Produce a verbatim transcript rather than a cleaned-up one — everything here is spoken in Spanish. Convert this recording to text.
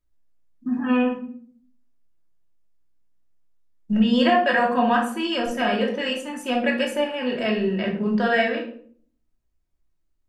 Mira, pero ¿cómo así? O sea, ellos te dicen siempre que ese es el, el, el punto débil.